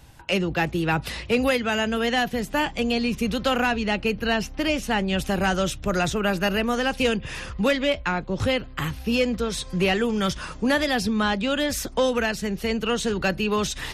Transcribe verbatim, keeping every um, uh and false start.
educativa. En Huelva la novedad está en el Instituto Rábida, que tras tres años cerrados por las obras de remodelación vuelve a acoger a cientos de alumnos, una de las mayores obras en centros educativos